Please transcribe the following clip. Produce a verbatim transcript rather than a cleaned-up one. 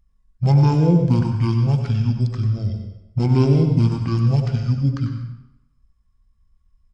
Malewa obedo dek ma kiyubo ki ngo? Malewa obedo dek ma kiyubo ki